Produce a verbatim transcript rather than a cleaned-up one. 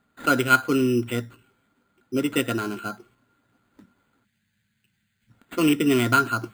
สวัสดีครับคุณเพชรไม่ได้เจอกันนานนะครับช่วงนี้เป็นยังไงบ้างครับ